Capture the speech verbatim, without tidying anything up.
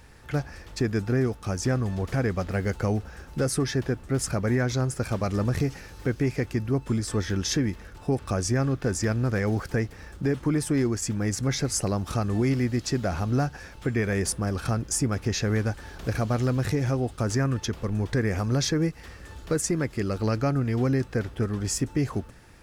کړه چې د دریو قاضیانو موټر بدرګه کو. د اسوسییټډ پریس خبري اژانس ته خبر لمخې په پیښه کې دوه پولیس وژل شوي خو قاضیانو ته زیان نه دی اوښتی. د پولیسو یو سیمایز مشر سلام خان ویلي دی چې د حمله په ډیره اسماعیل خان سیمه کې شوې ده. د خبر لمخې هغه قاضیانو چې پر موټر حمله شوي په سیمه کې لغلاګانو نیولې تر تروریستي پیښو